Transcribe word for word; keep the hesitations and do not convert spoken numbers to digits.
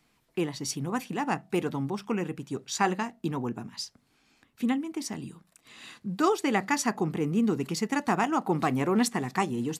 El asesino vacilaba, pero don Bosco le repitió: salga y no vuelva más. Finalmente salió. Dos de la casa, comprendiendo de qué se trataba, lo acompañaron hasta la calle. Ellos